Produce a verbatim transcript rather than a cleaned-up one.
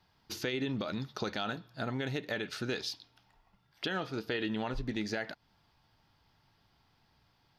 fade in button, click on it, and I'm going to hit edit for this. Generally for the fade in, you want it to be the exact